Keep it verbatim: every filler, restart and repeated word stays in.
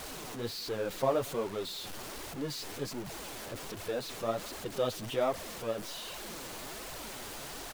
this uh, follow focus. This isn't at the best, but it does the job. But